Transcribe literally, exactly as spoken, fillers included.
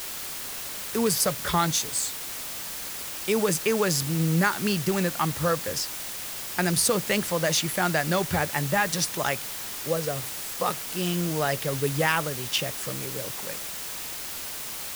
it was subconscious. It was, it was not me doing it on purpose. And I'm so thankful that she found that notepad, and that just like was a fucking like a reality check for me real quick.